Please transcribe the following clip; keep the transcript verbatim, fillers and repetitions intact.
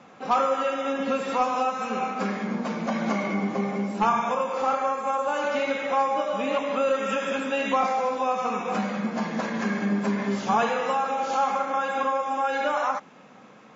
Қар өлеңнің төс балғасын сақырып сарбаздардай келіп қалдық, бұйық бөріп жүрсіндей бас болмасын. Шайырларын шақырмай тұра алмайды.